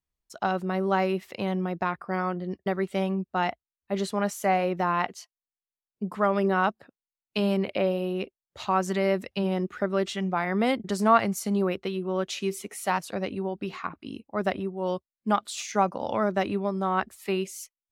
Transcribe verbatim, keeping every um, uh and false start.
of my life and my background and everything. But I just want to say that growing up in a positive and privileged environment does not insinuate that you will achieve success or that you will be happy or that you will not struggle or that you will not face